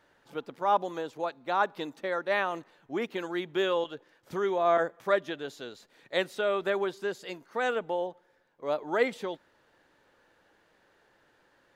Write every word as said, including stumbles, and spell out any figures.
But the problem is what God can tear down, we can rebuild through our prejudices. And so there was this incredible uh, racial